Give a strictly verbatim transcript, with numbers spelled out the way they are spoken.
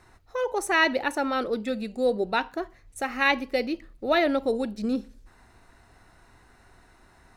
holko saabi asaman o jogi goobo bakka sahaaji kadi wayano ko woddi ni